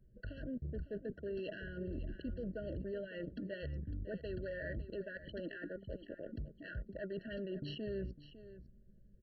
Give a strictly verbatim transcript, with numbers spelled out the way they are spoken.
cotton specifically, um, people don't realize that what they wear is actually an agricultural act. Every time they choose choose